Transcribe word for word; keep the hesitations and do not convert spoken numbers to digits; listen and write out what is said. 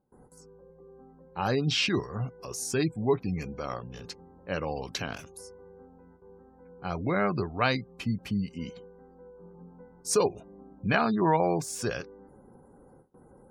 I ensure a safe working environment at all times. I wear the right P P E. So, now you're all set.